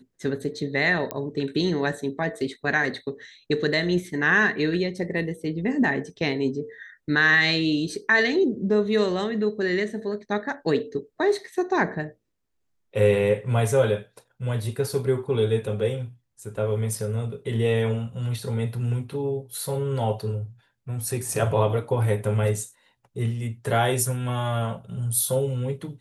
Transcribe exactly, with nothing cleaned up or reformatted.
Se você tiver algum tempinho, assim, pode ser esporádico, e puder me ensinar, eu ia te agradecer de verdade, Kennedy. Mas, além do violão e do ukulele, você falou que toca oito. Quais que você toca? É, mas olha, uma dica sobre o ukulele também, você estava mencionando, ele é um, um instrumento muito sonótono. Não sei se é a palavra correta, mas ele traz uma, um som muito